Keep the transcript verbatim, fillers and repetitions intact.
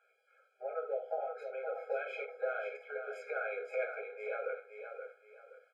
One of the hawks made a flashing dash through the sky, attacking the other, the other, the other.